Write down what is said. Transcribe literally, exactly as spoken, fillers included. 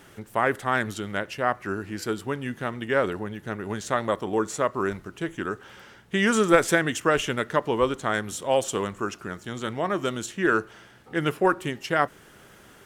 And five times in that chapter, he says, when you come together, when you come together, when he's talking about the Lord's Supper in particular. He uses that same expression a couple of other times also in First Corinthians, and one of them is here in the fourteenth chapter.